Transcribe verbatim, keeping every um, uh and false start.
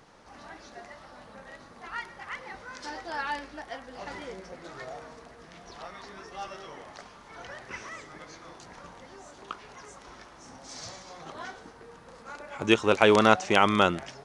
تعال نقر بالحديد. حديقة الحيوانات في عمان.